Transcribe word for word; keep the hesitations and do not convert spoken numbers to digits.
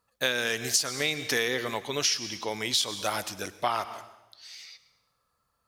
eh, inizialmente erano conosciuti come i soldati del Papa.